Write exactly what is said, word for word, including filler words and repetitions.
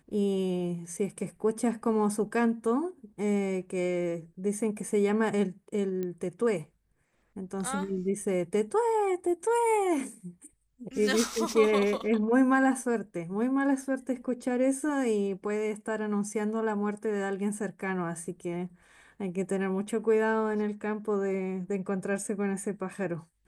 Y si es que escuchas como su canto, eh, que dicen que se llama el, el tetué. Entonces Ah, él dice, tetué, tetué. Y dice que no. es muy mala suerte, muy mala suerte escuchar eso y puede estar anunciando la muerte de alguien cercano. Así que hay que tener mucho cuidado en el campo de, de encontrarse con ese pájaro.